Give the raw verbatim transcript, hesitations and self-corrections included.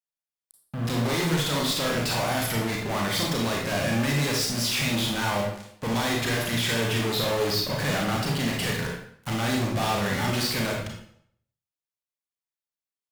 the waivers don't start until after week one or something like that, and maybe it's, it's changed now, but my drafting strategy was always, okay, I'm not taking a kicker. I'm not even bothering. I'm just going to